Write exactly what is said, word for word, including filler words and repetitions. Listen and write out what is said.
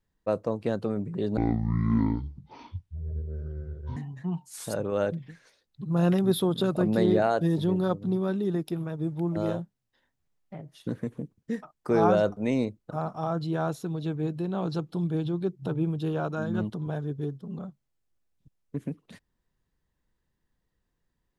बताता हूँ क्या तुम्हें भेजना हर बार। मैंने भी सोचा था अब मैं कि याद से भेजूंगा अपनी भेजूंगा। वाली, लेकिन मैं भी भूल गया। हाँ। कोई आज बात नहीं। हाँ, आज याद से मुझे भेज देना, और जब तुम भेजोगे तभी मुझे याद आएगा, हम्म। तो मैं भी भेज दूंगा।